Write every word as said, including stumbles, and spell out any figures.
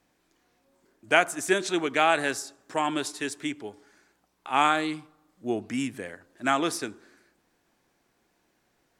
That's essentially what God has promised his people. I will be there. And now listen,